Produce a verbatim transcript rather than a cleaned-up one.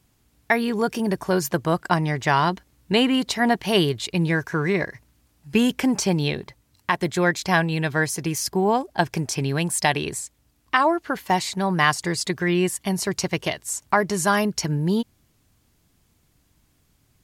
Are you looking to close the book on your job? Maybe turn a page in your career? Be continued at the Georgetown University School of Continuing Studies. Our professional master's degrees and certificates are designed to meet